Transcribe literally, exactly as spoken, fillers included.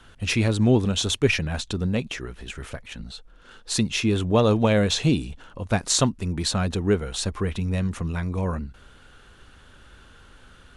and she has more than a suspicion as to the nature of his reflections, since she is well aware as he of that something besides a river separating them from Llangorren.